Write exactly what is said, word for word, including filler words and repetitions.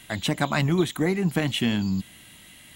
And check out my newest great invention.